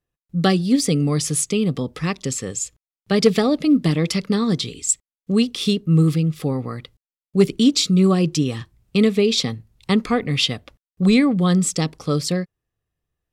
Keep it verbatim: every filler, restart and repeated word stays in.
By using more sustainable practices, by developing better technologies, we keep moving forward. With each new idea, innovation, and partnership, we're one step closer